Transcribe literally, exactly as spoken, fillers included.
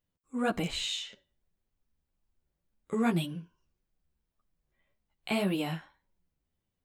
rubbish, running, area,